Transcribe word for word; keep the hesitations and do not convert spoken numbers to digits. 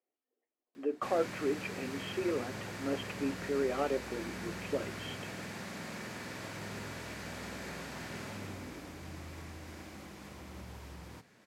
The cartridge and sealant must be periodically replaced.